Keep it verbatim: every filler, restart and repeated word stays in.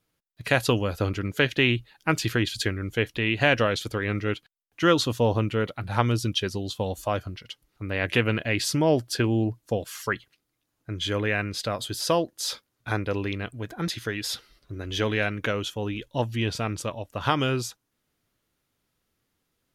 A kettle worth one hundred fifty, antifreeze for two hundred fifty, hairdryers for three hundred, drills for four hundred, and hammers and chisels for five hundred. And they are given a small tool for free. And Julien starts with salt, and Alina with antifreeze. And then Julien goes for the obvious answer of the hammers.